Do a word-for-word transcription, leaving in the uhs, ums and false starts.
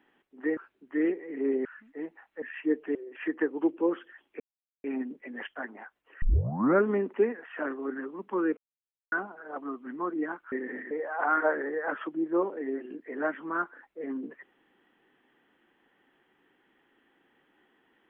de, de eh, siete, siete grupos en, en España. Realmente, salvo en el grupo de hablo de memoria, eh, ha, ha subido el, el asma en